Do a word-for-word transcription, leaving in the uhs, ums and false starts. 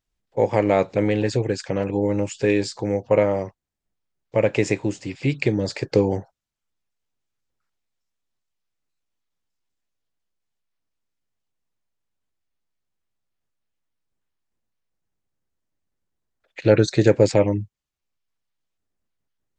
Ojalá también les ofrezcan algo bueno a ustedes como para, para que se justifique más que todo. Claro, es que ya pasaron.